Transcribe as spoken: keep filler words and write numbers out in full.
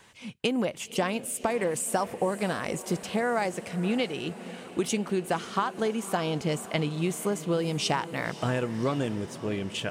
in which giant spiders self-organize to terrorize a community, which includes a hot lady scientist and a useless William Shatner. I had a run-in with William Shatner.